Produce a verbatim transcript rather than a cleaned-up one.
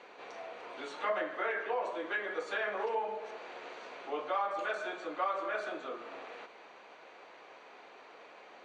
This is coming very closely, being in the same room with God's message and God's messenger.